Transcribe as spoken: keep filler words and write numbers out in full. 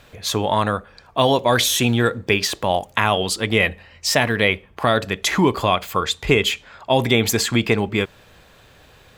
So we'll honor all of our senior baseball owls again Saturday prior to the two o'clock first pitch. All the games this weekend will be